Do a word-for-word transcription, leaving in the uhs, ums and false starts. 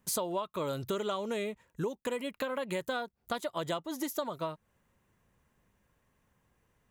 सव्वा कळंतर लावनय लोक क्रेडिट कार्डां घेतात ताचें अजापच दिसता म्हाका.